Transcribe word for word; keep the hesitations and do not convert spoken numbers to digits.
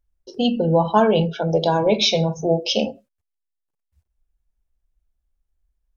People were hurrying from the direction of Woking.